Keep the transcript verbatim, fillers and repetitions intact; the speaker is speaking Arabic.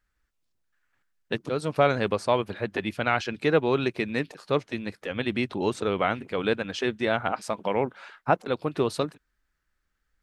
التوازن فعلا هيبقى صعب في الحته دي، فانا عشان كده بقول لك ان انت اخترتي انك تعملي بيت واسره ويبقى عندك اولاد، انا شايف دي أح- احسن قرار. حتى لو كنت وصلت